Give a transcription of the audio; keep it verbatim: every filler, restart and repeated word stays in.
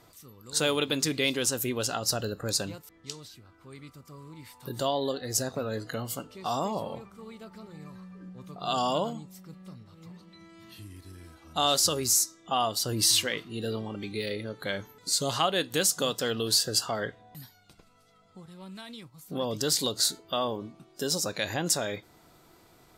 So it would have been too dangerous if he was outside of the prison. The doll looked exactly like his girlfriend. Oh. Oh. Oh, so he's oh, so he's straight. He doesn't want to be gay. Okay. So how did this Gowther lose his heart? Well, this looks oh, this looks like a hentai.